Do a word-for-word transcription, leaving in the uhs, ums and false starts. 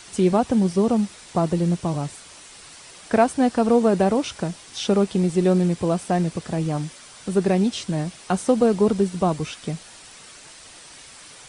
витиеватым узором падали на палас. Красная ковровая дорожка с широкими зелеными полосами по краям. Заграничная, особая гордость бабушки.